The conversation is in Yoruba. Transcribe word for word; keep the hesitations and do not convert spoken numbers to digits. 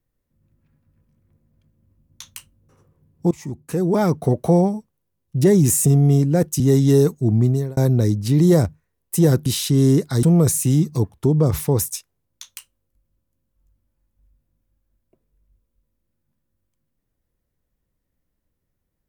Oṣù kẹwàá àkọ́kọ́ jẹ́ ìsinmi láti ayẹyẹ òmìnira Nàìjíríà tí a fi ṣe àtúmọ̀ sí October first.